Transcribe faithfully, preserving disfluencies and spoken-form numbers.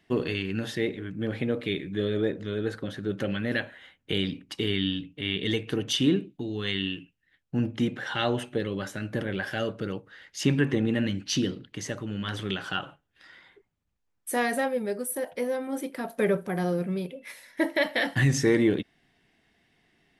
eh, no sé, me imagino que lo, debe- lo debes conocer de otra manera, el, el eh, electro chill o el un deep house, pero bastante relajado, pero siempre terminan en chill, que sea como más relajado. Sabes, a mí me gusta esa música, pero para dormir. En serio.